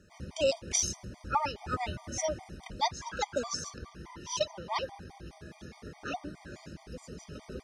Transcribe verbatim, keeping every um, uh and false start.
Alright, alright, so let's look at this. Chicken, right? Right? This is